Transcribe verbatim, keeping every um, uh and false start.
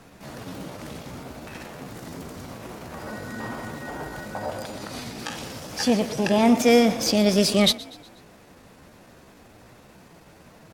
senhora Presidente, senhoras e senhores